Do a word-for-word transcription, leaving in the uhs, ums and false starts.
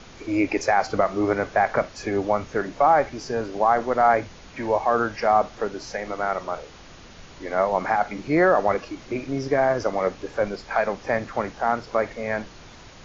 he gets asked about moving it back up to one thirty-five. He says, why would I do a harder job for the same amount of money? You know, I'm happy here. I want to keep beating these guys. I want to defend this title ten, twenty times if I can.